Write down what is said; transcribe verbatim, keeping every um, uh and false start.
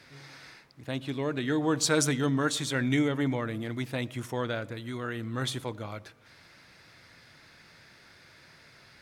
We thank you, Lord, that your word says that your mercies are new every morning, and we thank you for that, that you are a merciful God.